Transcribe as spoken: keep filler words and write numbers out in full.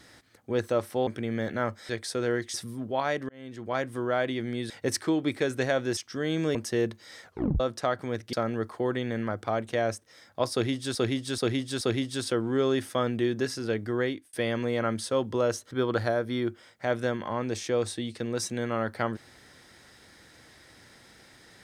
with a full accompaniment. Now, so there's a wide range, wide variety of music. It's cool because they have this extremely talented. I love talking with Son, recording in my podcast. Also, he's just so he's just so he's just so he's just a really fun dude. This is a great family, and I'm so blessed to be able to have you have them on the show so you can listen in on our conversation.